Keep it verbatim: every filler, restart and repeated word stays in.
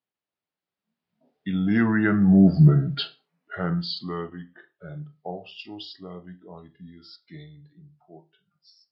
Illyrian movement, Pan-Slavic and Austro-Slavic ideas gained importance.